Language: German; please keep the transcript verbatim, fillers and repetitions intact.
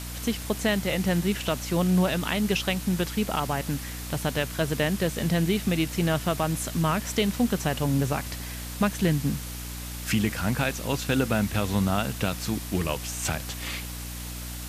fünfzig Prozent der Intensivstationen nur im eingeschränkten Betrieb arbeiten. Das hat der Präsident des Intensivmedizinerverbands Marx den Funke-Zeitungen gesagt. Max Linden. Viele Krankheitsausfälle beim Personal, dazu Urlaubszeit.